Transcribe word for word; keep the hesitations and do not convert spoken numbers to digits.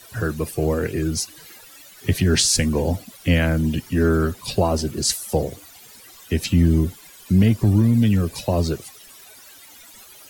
heard before is if you're single and your closet is full, if you make room in your closet